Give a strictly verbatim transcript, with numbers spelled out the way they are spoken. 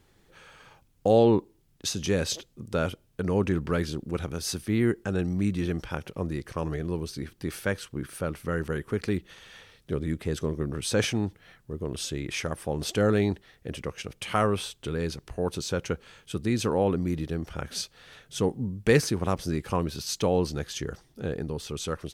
all suggest that a no-deal Brexit would have a severe and immediate impact on the economy. In other words, the, the effects we felt very, very quickly. You know, the U K is going to go into recession. We're going to see a sharp fall in sterling, introduction of tariffs, delays at ports, et cetera. So these are all immediate impacts. So basically what happens in the economy is it stalls next year uh, in those sort of circumstances.